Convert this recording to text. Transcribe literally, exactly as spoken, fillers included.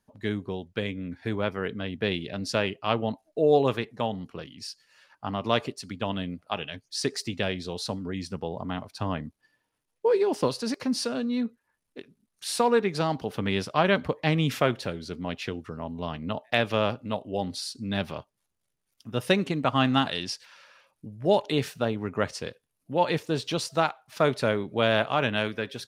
Google, Bing, whoever it may be, and say, I want all of it gone, please. And I'd like it to be done in, I don't know, sixty days or some reasonable amount of time. What are your thoughts? Does it concern you? Solid example for me is I don't put any photos of my children online. Not ever, not once, never. The thinking behind that is, what if they regret it? What if there's just that photo where, I don't know, they just